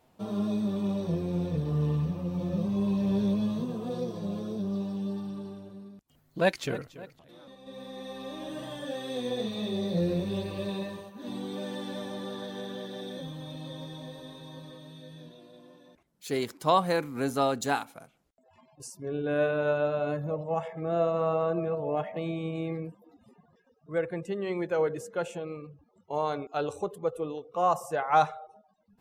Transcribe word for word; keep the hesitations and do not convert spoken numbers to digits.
Lecture. شیخ طاهر رضا جعفر. بسم الله الرحمن الرحيم. We are continuing with our discussion on Al-Khutbatul Qasi'ah,